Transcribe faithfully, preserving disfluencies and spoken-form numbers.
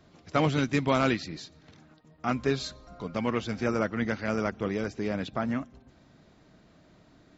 Estamos en el tiempo de análisis. Antes contamos lo esencial de la crónica general de la actualidad de este día en España.